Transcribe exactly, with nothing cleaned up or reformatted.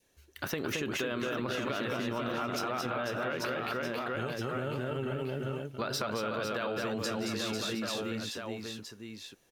I think we I think should, um, unless you've got anything you want to add to that, Greg, Greg, Greg, no, no, no, no, no, no. Let's have a delve into these, delve into these